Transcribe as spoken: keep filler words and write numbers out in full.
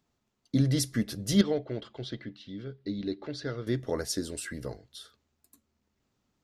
Il dispute dix rencontres consécutives et il est conservé pour la saison suivante.